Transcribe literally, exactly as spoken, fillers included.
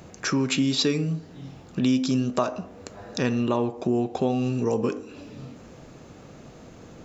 Chu Chee Seng Lee Kin Tat and Lau Kuo Kwong Robert